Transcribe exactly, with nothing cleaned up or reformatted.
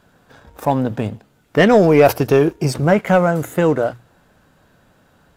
from the bin. Then all we have to do is make our own filter